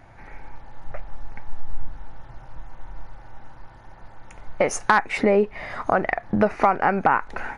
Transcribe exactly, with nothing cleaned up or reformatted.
It's actually on the front and back.